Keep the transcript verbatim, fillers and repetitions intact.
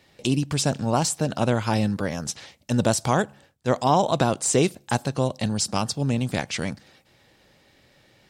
eighty percent less than other high-end brands. And the best part? They're all about safe, ethical, and responsible manufacturing.